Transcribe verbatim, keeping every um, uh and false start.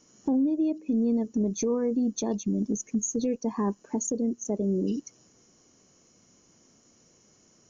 Only the opinion of the majority judgment is considered to have precedent-setting weight.